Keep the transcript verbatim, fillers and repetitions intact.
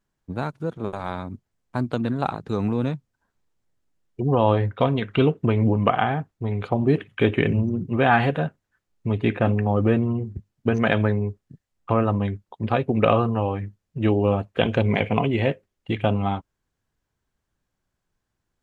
cảm giác rất là an tâm đến lạ thường luôn ấy. Đúng rồi, có những cái lúc mình buồn bã, mình không biết kể chuyện với ai hết á, mình chỉ cần ngồi bên bên mẹ mình thôi là mình cũng thấy cũng đỡ hơn rồi, dù là chẳng cần mẹ phải nói gì hết, chỉ cần là